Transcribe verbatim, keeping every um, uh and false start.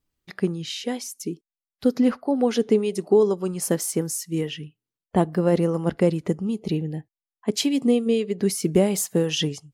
несчастий, тот легко может иметь голову не совсем свежей. Так говорила Маргарита Дмитриевна, очевидно имея в виду себя и свою жизнь.